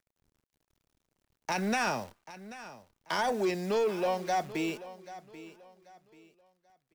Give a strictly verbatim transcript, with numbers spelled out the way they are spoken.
And now, and now, I will no longer be